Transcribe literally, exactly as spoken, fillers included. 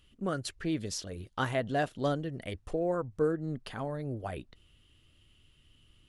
Months previously, I had left London a poor, burdened, cowering wight.